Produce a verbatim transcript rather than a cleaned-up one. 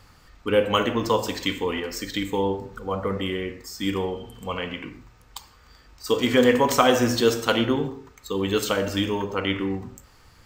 We're at multiples of sixty-four here, sixty-four, one twenty-eight, zero, one ninety-two. So if your network size is just thirty-two, so we just write zero, thirty-two,